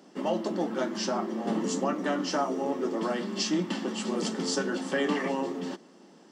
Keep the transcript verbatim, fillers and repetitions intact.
Multiple gunshot wounds, one gunshot wound to the right cheek, which was considered fatal wound.